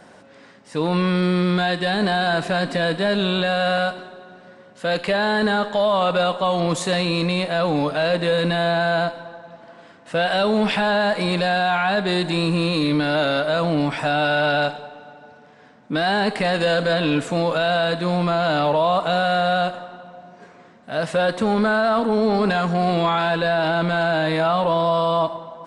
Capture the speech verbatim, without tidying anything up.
ثم دنا فتدلى فكان قاب قوسين أو أدنى فأوحى إلى عبده ما أوحى ما كذب الفؤاد ما رأى أفتمارونه على ما يرى